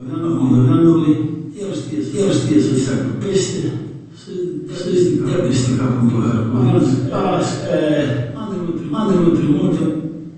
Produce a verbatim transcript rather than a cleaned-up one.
Молдавяновой и расписывается песни с диагностикой.